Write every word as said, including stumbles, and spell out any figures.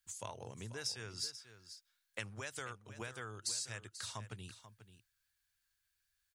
follow. I mean, this is, this is and whether and whether, whether said company